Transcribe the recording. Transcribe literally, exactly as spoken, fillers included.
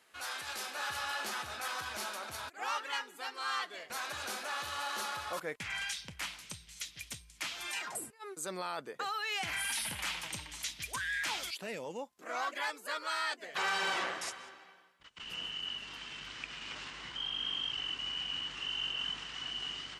Program za mlade. Ok. Za mlade. Oh yes. Šta je ovo? Program za mlade.